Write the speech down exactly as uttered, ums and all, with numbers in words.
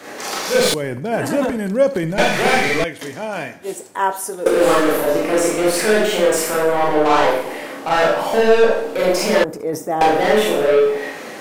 this way and that, zipping and ripping, not dragging legs behind. It's absolutely wonderful because it gives her a chance for a normal life. Our whole intent is that eventually